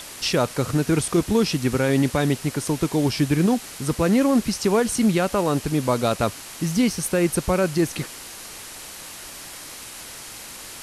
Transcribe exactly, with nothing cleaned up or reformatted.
В Чатках на Тверской площади в районе памятника Салтыкову-Щедрину запланирован фестиваль «Семья талантами богата». Здесь состоится парад детских